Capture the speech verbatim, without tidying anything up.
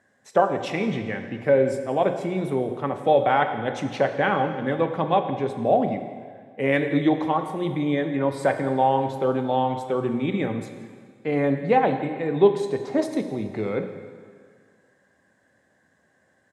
starting to change again, because a lot of teams will kind of fall back and let you check down, and then they'll come up and just maul you. And you'll constantly be in, you know, second and longs, third and longs, third and mediums. And yeah, it, it looks statistically good,